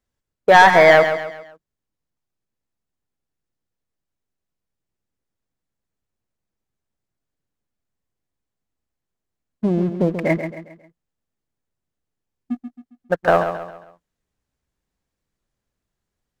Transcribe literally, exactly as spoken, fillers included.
क्या है अब? हम्म, ठीक है। बताओ।